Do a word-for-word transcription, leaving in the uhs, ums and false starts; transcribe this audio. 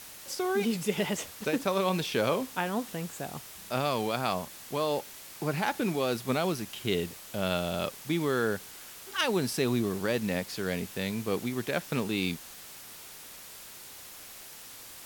story? You did. Did I tell it on the show? I don't think so. Oh, wow. Well, what happened was when I was a kid, uh, we were, I wouldn't say we were rednecks or anything, but we were definitely